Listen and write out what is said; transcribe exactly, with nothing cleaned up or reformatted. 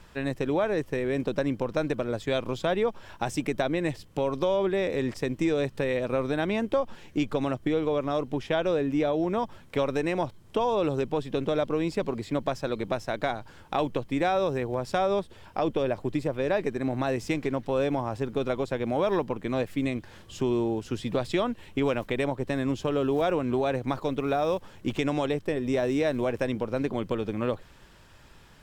en este lugar, este evento tan importante para la ciudad de Rosario, así que también es por doble el sentido de este reordenamiento y como nos pidió el gobernador Puyaro del día uno, que ordenemos todos los depósitos en toda la provincia, porque si no pasa lo que pasa acá, autos tirados, desguazados, autos de la Justicia Federal, que tenemos más de cien que no podemos hacer que otra cosa que moverlo porque no definen su, su situación, y bueno, queremos que estén en un solo lugar o en lugares más controlados y que no molesten el día a día en lugares tan importantes como el Polo Tecnológico.